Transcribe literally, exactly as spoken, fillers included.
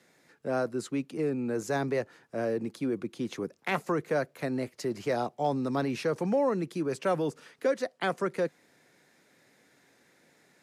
Uh, this week in uh, Zambia, uh, Nikiwe Bikicha with Africa Connected here on The Money Show. For more on Nikiwe's travels, go to Africa